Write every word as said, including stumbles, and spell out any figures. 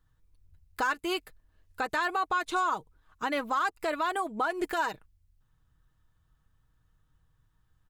કાર્તિક! કતારમાં પાછો આવ અને વાત કરવાનું બંધ કર.